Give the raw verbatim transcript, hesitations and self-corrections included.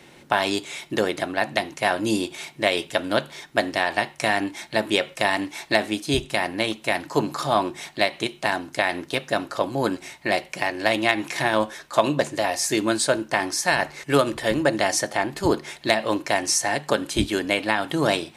ไปโดยดำรัสดังกล่าวนี้ได้กำหนดบรรดาหลักการระเบียบการและวิธีการในการคุ้มครองและติดตามการเก็บกำข้อมูลและการรายงานข่าวของบรรดาสื่อมวลชนต่างชาติรวมถึงบรรดาสถานทูตและองค์การสากลที่อยู่ในลาวด้วย